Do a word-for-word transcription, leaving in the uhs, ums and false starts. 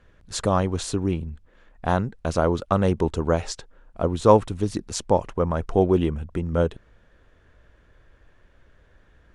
The sky was serene, and, as I was unable to rest, I resolved to visit the spot where my poor William had been murdered.